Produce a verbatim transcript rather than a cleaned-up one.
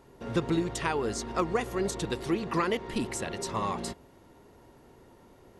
The Blue Towers, a reference to the three granite peaks at its heart.